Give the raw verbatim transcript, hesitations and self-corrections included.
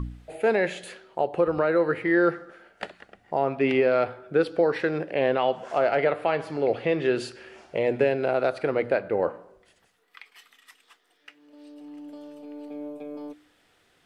Finished, I'll put them right over here on the uh, this portion, and I'll I, I got to find some little hinges, and then uh, that's going to make that door.